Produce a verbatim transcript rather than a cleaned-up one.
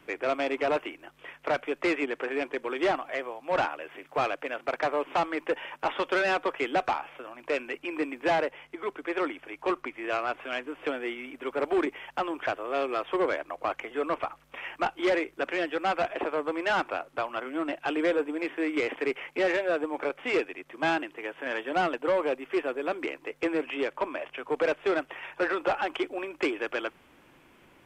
dell'America Latina. Fra i più attesi il presidente boliviano Evo Morales, il quale appena sbarcato al summit ha sottolineato che La Paz non intende indennizzare i gruppi petroliferi colpiti dalla nazionalizzazione degli idrocarburi annunciata dal suo governo qualche giorno fa. Ma ieri la prima giornata è stata dominata da una riunione a livello di ministri degli esteri in agenda della democrazia, diritti umani, integrazione regionale, droga, difesa dell'ambiente, energia, commercio e cooperazione. Raggiunta anche un'intesa per la